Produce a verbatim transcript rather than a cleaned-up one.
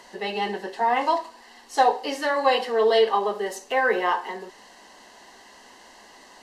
the big end of the triangle. So is there a way to relate all of this area and the